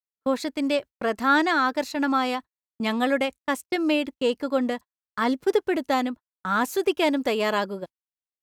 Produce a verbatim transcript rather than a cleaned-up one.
ആഘോഷത്തിന്റെ പ്രധാന ആകർഷണമായ ഞങ്ങളുടെ കസ്റ്റം മെയ്ഡ് കേക്ക് കൊണ്ട് അത്ഭുതപ്പെടുത്താനും ആസ്വദിക്കാനും തയ്യാറാകുക.